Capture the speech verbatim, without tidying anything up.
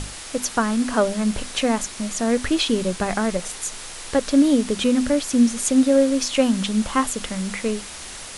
Its fine color and picturesqueness are appreciated by artists, but to me the juniper seems a singularly strange and taciturn tree.